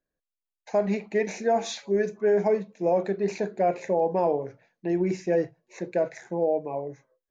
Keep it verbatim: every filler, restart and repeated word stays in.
Planhigyn lluosflwydd byrhoedlog ydy llygad llo mawr, neu weithiau llygad llo mawr.